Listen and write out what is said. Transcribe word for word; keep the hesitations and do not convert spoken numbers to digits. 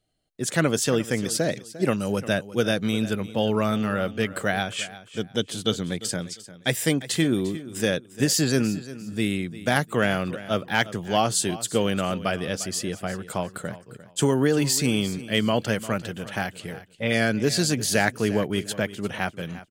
it's kind of a silly thing to say. You don't know what that what that means in a bull run or a big crash. That that just doesn't make sense. I think too that this is in the background of active lawsuits going on by the S E C, if I recall correctly. So we're really seeing a multi-fronted attack here, and this is exactly what we expected would happen